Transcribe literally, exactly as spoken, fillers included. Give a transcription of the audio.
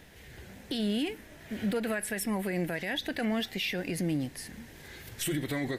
И до двадцать восьмого января что-то может еще измениться. Судя по тому, как